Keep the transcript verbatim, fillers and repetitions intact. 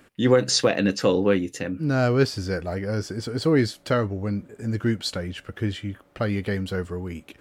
You weren't sweating at all, were you, Tim? No, this is it. Like it's, it's always terrible when in the group stage because you play your games over a week.